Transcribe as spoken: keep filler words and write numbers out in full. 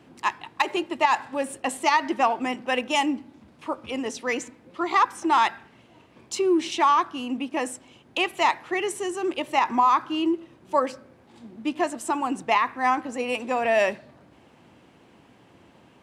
I, I think that that was a sad development, but again, per, in this race, perhaps not too shocking, because if that criticism, if that mocking for because of someone's background, because they didn't go to